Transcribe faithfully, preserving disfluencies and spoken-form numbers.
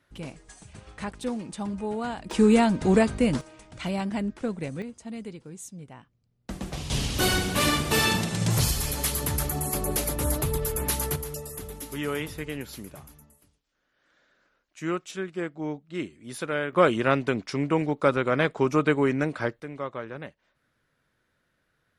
각종 정보와 교양, 오락 등 다양한 프로그램을 전해드리고 있습니다. 브이오에이 세계뉴스입니다. 주요 칠 개국이 이스라엘과 이란 등 중동 국가들 간에 고조되고 있는 갈등과 관련해